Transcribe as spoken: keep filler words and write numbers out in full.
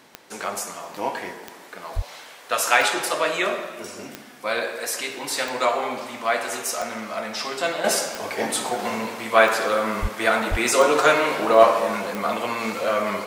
im Ganzen haben. Okay. Genau. Das reicht uns aber hier, mhm. weil es geht uns ja nur darum, wie weit der Sitz an, dem, an den Schultern ist, okay. um zu gucken, wie weit ähm, wir an die B-Säule können oder in, im anderen ähm,